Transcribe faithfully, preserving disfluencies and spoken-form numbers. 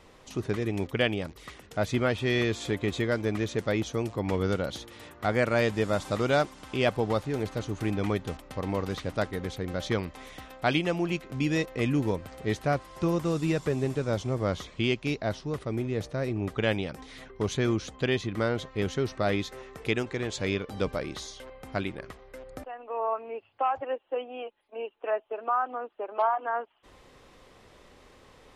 suceder en Ucrania. As imaxes que chegan dende ese país son conmovedoras. A guerra é devastadora e a poboación está sufrindo moito por mor dese ataque, desa invasión. Alina Mulik vive en Lugo, está todo o día pendente das novas e é que a súa familia está en Ucrania. Os seus tres irmáns e os seus pais que non queren sair do país. Alina. Tengo mis padres allí, mis tres hermanos, hermanas.